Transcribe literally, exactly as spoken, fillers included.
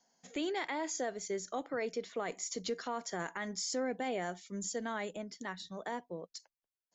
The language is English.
Athena Air Services operated flights to Jakarta and Surabaya from Senai International Airport.